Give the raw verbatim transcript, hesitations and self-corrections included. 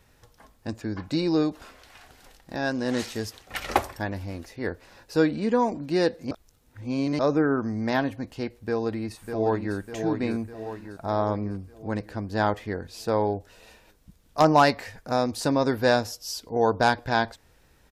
and through the D loop, and then it just kind of hangs here. So you don't get any other management capabilities for your tubing um, when it comes out here. So unlike um, some other vests or backpacks,